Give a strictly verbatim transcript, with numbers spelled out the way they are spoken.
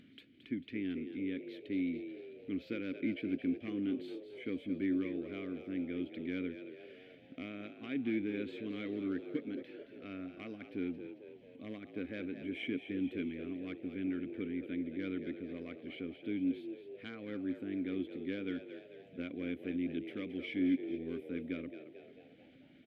two ten E X T. I'm going to set up each of the components, show some B-roll, how everything goes together. Uh, I do this when I order equipment. Uh, I like to I like to have it just shipped into me. I don't like the vendor to put anything together because I like to show students how everything goes together. That way, if they need to troubleshoot or if they've got a